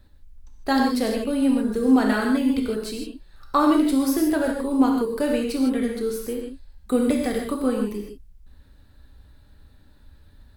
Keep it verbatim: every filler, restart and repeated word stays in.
తాను చనిపోయే ముందు మా నాన్న ఇంటికొచ్చి ఆమెను చూసేంత వరకు మా కుక్క వేచి ఉండడం చూస్తే గుండె తరుక్కుపోయింది.